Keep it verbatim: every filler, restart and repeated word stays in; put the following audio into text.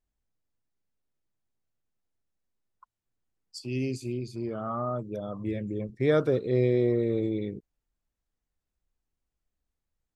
Sí, sí, sí, ah, ya, bien, bien. Fíjate, eh,